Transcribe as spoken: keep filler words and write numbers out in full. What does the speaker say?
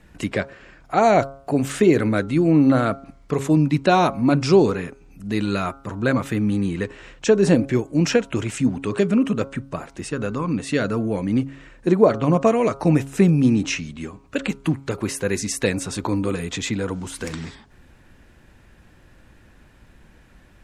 a conferma di una profondità maggiore del problema femminile, c'è ad esempio un certo rifiuto che è venuto da più parti, sia da donne sia da uomini, riguardo a una parola come femminicidio. Perché tutta questa resistenza, secondo lei, Cecilia Robustelli?